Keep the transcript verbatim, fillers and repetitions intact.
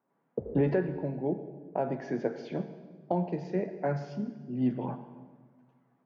L'État du Congo, avec ses actions, encaissait ainsi livres.